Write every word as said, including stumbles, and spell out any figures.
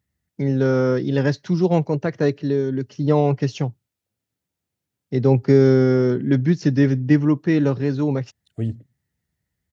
Il, heu, il reste toujours en contact avec le le client en question. Et donc, heu, le but, c'est de développer leur réseau au maxi Oui.